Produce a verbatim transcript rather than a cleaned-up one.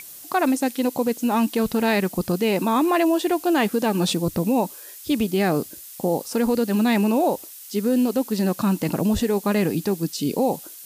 ここから目先の個別の案件を捉えることで、まあ、あんまり面白くない普段の仕事も、日々出会う、こう、それほどでもないものを自分の独自の観点から面白がれる糸口を